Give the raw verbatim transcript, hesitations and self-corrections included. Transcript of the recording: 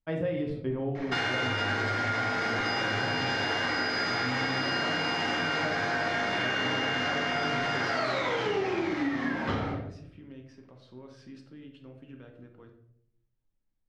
Mas é isso, eu... Esse filme aí que você passou, assisto e te dou um feedback depois.